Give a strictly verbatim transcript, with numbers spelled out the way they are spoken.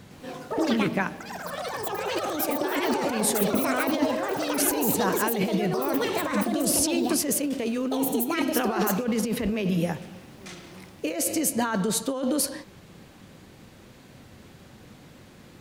Pública. Ao redor dos cento e sessenta e um mil trabalhadores de enfermeria. Estes dados todos